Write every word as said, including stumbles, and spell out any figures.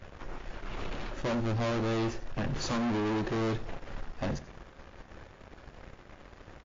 from the holidays, and the songs are really good, and it's